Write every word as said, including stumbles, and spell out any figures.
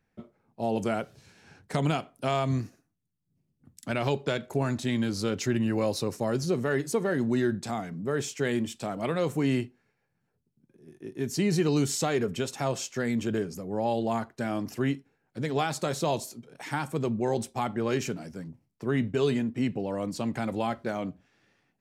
all of that coming up. Um, and I hope that quarantine is uh, treating you well so far. This is a very, it's a very weird time, very strange time. I don't know if we, it's easy to lose sight of just how strange it is that we're all locked down. Three, I think last I saw, it's half of the world's population, I think, three billion people are on some kind of lockdown